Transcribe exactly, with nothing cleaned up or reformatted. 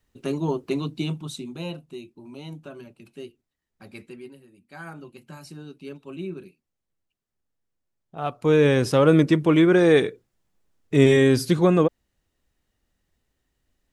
Tengo, tengo tiempo sin verte. Coméntame a qué te, a qué te vienes dedicando, qué estás haciendo de tu tiempo libre. Ah, pues ahora en mi tiempo libre eh, estoy jugando.